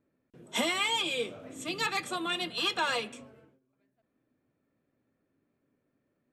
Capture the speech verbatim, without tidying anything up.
Hey! Finger weg von meinem E-Bike!